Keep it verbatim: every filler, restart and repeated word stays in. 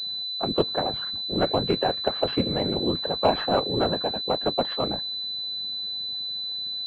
En tot cas, una quantitat que fàcilment ultrapassa una de cada quatre persones.